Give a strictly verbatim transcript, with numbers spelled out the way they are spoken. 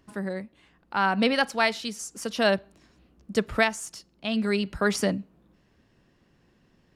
for her. Uh, maybe that's why she's such a depressed, angry person.